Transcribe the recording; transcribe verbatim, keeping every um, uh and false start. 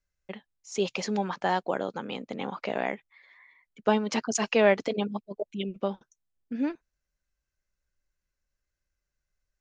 Si es que su mamá está de acuerdo también, tenemos que ver. Tipo, hay muchas cosas que ver, tenemos poco tiempo. Ujú.